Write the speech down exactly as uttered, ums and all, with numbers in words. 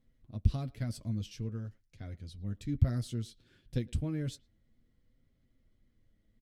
a podcast on the Shorter Catechism, where two pastors take twenty or